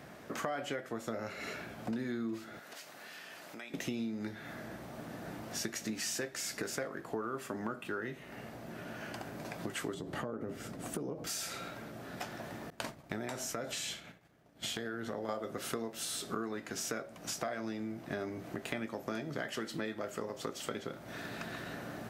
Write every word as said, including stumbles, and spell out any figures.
a project with a new nineteen sixty-six cassette recorder from Mercury, which was a part of Philips, and as such shares a lot of the Philips early cassette styling and mechanical things. Actually, it's made by Philips, let's face it.